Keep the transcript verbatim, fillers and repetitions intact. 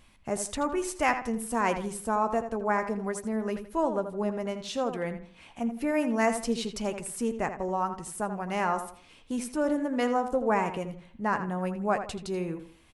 As Toby stepped inside, he saw that the wagon was nearly full of women and children, and fearing lest he should take a seat that belonged to someone else, he stood in the middle of the wagon, not knowing what to do.